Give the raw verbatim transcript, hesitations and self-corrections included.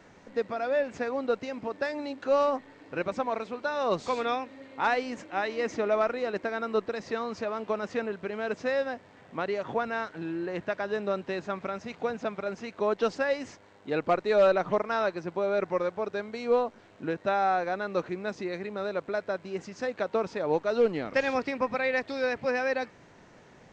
Para ver el segundo tiempo técnico, repasamos resultados. ¿Cómo no? Ahí, ahí ese Olavarría le está ganando trece a once a Banco Nación el primer set. María Juana le está cayendo ante San Francisco en San Francisco ocho a seis. Y el partido de la jornada que se puede ver por Deporte en Vivo lo está ganando Gimnasia y Esgrima de La Plata dieciséis a catorce a Boca Juniors. Tenemos tiempo para ir a estudio después de haber